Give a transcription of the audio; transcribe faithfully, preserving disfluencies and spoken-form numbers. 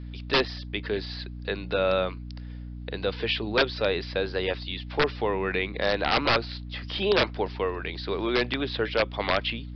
this because in the in the official website it says that you have to use port forwarding, and I'm not too keen on port forwarding. So what we're going to do is search up Hamachi.